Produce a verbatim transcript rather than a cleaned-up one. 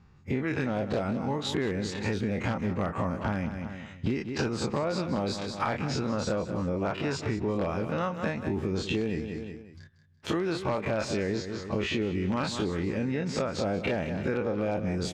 Everything I have done or experienced has been accompanied by chronic pain. Yet, to the surprise of most, I consider myself one of the luckiest people alive, and I'm thankful for this journey. Through this podcast series, I'll share with you my story and the insights I have gained that have allowed me this